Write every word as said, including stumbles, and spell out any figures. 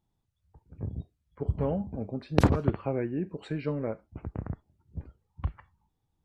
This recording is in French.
Pourtant, on continuera de travailler pour ces gens-là.